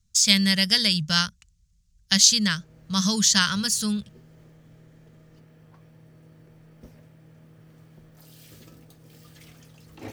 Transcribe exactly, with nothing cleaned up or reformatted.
ꯁꯦꯟꯅꯔꯒ ꯂꯩꯕ ꯑꯁꯤꯅ ꯃꯍꯧꯁꯥ ꯑꯃꯁꯨꯡ